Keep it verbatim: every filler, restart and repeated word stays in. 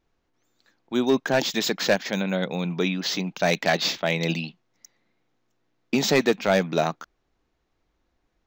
We will catch this exception on our own by using try catch finally. Inside the try block,